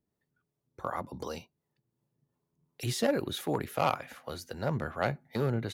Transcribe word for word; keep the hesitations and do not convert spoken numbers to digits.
Probably. He said it was forty-five was the number, right? He wanted us